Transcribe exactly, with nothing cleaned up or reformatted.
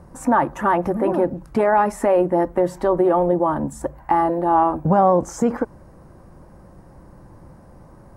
Last night, trying to think, oh. it, dare I say that they're still the only ones. And uh, well, secret.